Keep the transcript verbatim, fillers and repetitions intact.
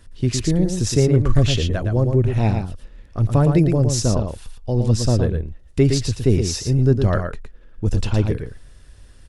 he experienced the same impression that one would have on finding oneself, all of a sudden, face to face in the dark with a tiger.